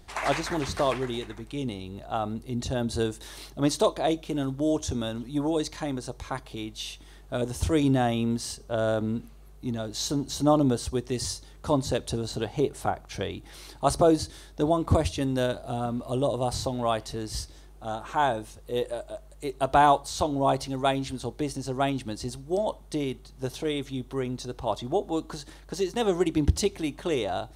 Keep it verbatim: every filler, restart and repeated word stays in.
I just want to start really at the beginning um, in terms of, I mean, Stock Aitken and Waterman, you always came as a package, uh, the three names, um, you know, syn synonymous with this concept of a sort of hit factory. I suppose the one question that um, a lot of us songwriters uh, have it, uh, it about songwriting arrangements or business arrangements is, what did the three of you bring to the party? What were, because because it's never really been particularly clear